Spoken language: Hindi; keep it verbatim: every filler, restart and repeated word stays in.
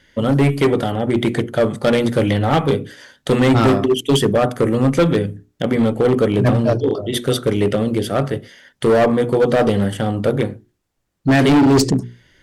तो ना देख के बताना, अभी टिकट का अरेंज कर लेना आप। तो मैं एक दो हाँ दोस्तों से बात कर लूँ, मतलब अभी मैं कॉल कर लेता मैं हूँ बता उनको, दूंगा। डिस्कस कर लेता हूँ इनके साथ। तो आप मेरे को बता देना शाम तक। मैं ठीक अभी है। लिस्ट